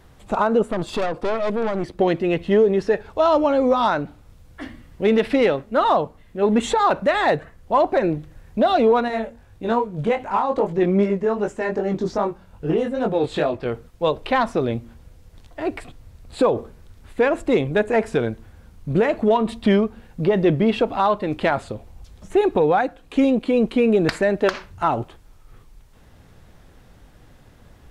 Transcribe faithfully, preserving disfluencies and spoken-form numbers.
under some shelter, everyone is pointing at you, and you say, well, I want to run. We're in the field. No, you'll be shot, dead, open. No, you want to, you know, get out of the middle, the center, into some reasonable shelter. Well, castling. Ex so, first thing, that's excellent. Black wants to get the bishop out and castle. Simple, right? King, king, king in the center, out.